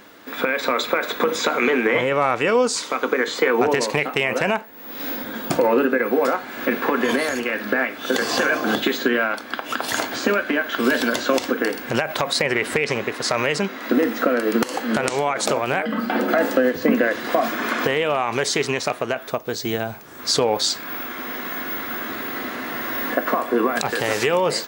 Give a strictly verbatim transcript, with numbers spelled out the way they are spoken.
First, I was supposed to put something in there. Here are viewers. Like a bit of steel wool. I disconnect the antenna. Or a little bit of water and put it in there and it goes bang. So the setup was just to uh, see what the actual resonance software do. The laptop seems to be freezing a bit for some reason. The lid's got a little bit. Don't know why it's doing that. Hopefully this thing goes pop. There you are. I'm just using this off the laptop as the uh, source. Okay, viewers.